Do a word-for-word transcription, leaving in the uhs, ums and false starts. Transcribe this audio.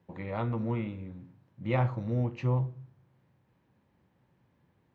porque ando muy, viajo mucho